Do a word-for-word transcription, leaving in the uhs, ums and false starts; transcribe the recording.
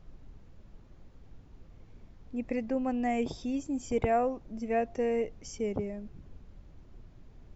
непридуманная хизнь сериал девятая серия